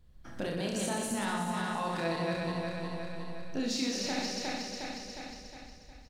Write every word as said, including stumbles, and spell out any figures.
But it makes sense now. All good. That she was